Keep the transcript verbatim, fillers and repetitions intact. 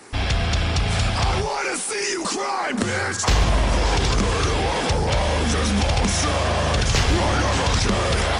I wanna see you cry, bitch. I never can